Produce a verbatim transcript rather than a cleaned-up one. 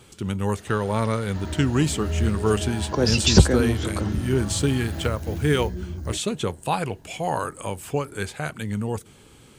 I'm in North Carolina, and the two research universities, N C State and U N C at Chapel Hill, are such a vital part of what is happening in North